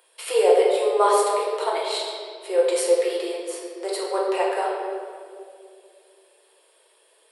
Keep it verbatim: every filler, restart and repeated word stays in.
Fear that you must be punished for your disobedience, little woodpecker.